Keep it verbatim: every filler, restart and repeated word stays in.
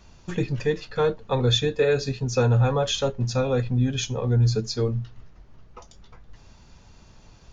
Neben seiner beruflichen Tätigkeit engagierte er sich in seiner Heimatstadt in zahlreichen jüdischen Organisationen.